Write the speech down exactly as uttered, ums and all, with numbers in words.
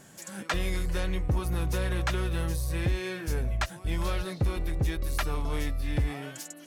И никогда не поздно дарить людям силы. Неважно, кто ты, где ты, с тобой иди.